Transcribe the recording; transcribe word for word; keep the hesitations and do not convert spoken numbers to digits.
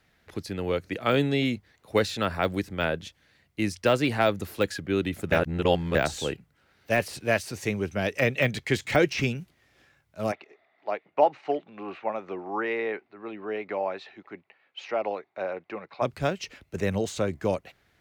puts in the work. The only question I have with Madge is, does he have the flexibility for that normal athlete? That's that's the thing with Madge, and and because coaching, like like Bob Fulton was one of the rare, the really rare guys who could straddle uh, doing a club coach, but then also got